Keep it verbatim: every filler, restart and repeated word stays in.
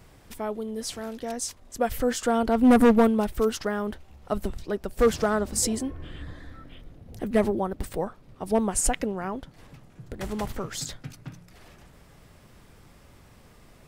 if I win this round, guys. It's my first round. I've never won my first round of the like the first round of a season. I've never won it before. I've won my second round, but never my first.